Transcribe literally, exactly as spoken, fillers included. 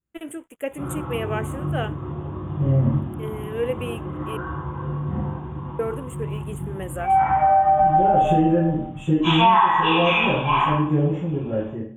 benim çok dikkatimi çekmeye başladı da Hmm. e, öyle bir e, gördüm hiç böyle ilginç bir mezar. Ya şeylerin şey, İzmir'de şey vardı ya, hani sen görmüşsündür belki.